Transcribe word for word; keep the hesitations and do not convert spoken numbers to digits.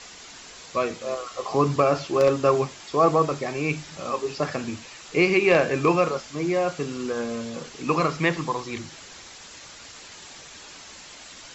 طيب آه، خد بقى السؤال دوت سؤال برضك يعني ايه آه، بنسخن بيه. ايه هي اللغة الرسمية في ال- اللغة الرسمية في البرازيل؟